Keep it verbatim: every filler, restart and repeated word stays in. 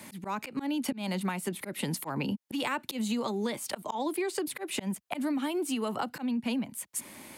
Rocket Money to manage my subscriptions for me. The app gives you a list of all of your subscriptions and reminds you of upcoming payments.